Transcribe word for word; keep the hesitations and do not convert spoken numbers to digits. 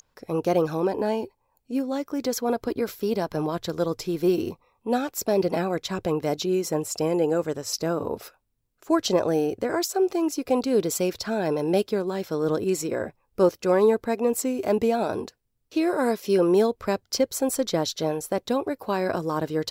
and getting home at night, you likely just want to put your feet up and watch a little T V, not spend an hour chopping veggies and standing over the stove. Fortunately, there are some things you can do to save time and make your life a little easier, both during your pregnancy and beyond. Here are a few meal prep tips and suggestions that don't require a lot of your